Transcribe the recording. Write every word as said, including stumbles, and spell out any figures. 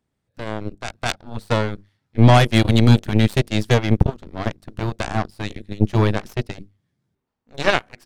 um, that, that also, in my view, when you move to a new city is very important, right? To build that out so that you can enjoy that city. Yeah,